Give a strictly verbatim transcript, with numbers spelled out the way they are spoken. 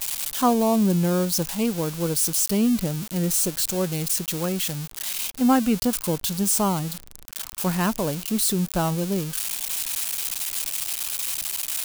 How long the nerves of Hayward would have sustained him in this extraordinary situation, it might be difficult to decide, for happily he soon found relief.